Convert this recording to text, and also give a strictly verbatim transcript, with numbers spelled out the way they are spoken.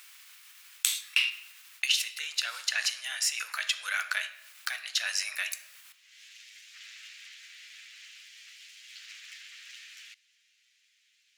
Ekiteteyi kyawe kya kinyaatsi okakigura nkahe kandi nekyazingahe?